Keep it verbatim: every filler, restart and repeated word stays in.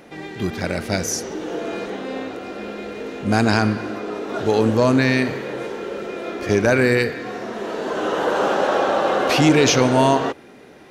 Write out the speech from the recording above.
دو طرف است. من هم به عنوان پدر پیر شما